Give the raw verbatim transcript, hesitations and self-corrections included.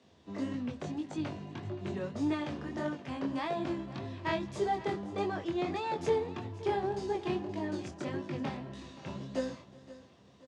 くみちみちいろんなこと考える。あいつはとっても嫌なやつ。今日は喧嘩をしちゃうかな。